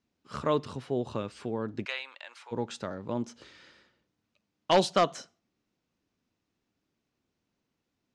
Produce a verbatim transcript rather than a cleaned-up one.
grote gevolgen voor de game en voor Rockstar. Want als dat